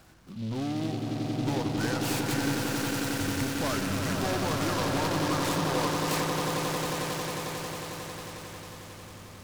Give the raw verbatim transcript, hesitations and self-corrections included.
no nordeste do país. De igual maneira, agora no verso norte.